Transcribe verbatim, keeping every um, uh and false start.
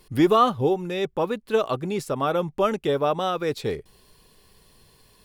વિવાહ હોમને પવિત્ર અગ્નિ સમારંભ પણ કહેવામાં આવે છે.